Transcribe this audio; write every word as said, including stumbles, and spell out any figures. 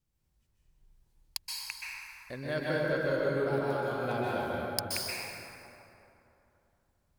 Ene ƒe teƒe blaatɔ̃ kple blaeve.